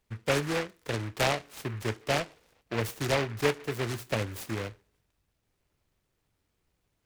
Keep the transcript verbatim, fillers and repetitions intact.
empènyer, trencar, subjectar o estirar objectes a distància.